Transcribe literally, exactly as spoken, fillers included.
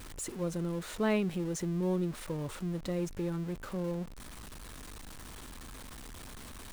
as it was an old flame he was in mourning for from the days beyond recall.